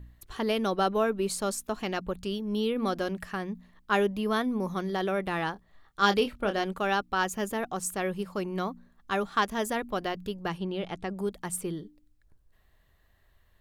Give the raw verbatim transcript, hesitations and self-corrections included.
ফালে নৱাবৰ বিশ্বস্ত সেনাপতি মীৰ মদন খান আৰু দিৱান মোহনলালৰ দ্বাৰা আদেশ প্ৰদান কৰা পাঁচ হাজাৰ অশ্বাৰোহী সৈন্য আৰু সাত হাজাৰ পদাতিক বাহিনীৰ এটা গোট আছিল।